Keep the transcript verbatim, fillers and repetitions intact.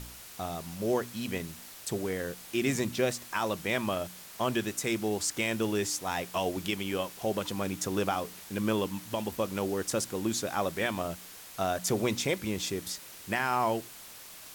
uh, more even to where it isn't just Alabama under the table, scandalous, like, oh, we're giving you a whole bunch of money to live out in the middle of bumblefuck nowhere, Tuscaloosa, Alabama, uh, to win championships. Now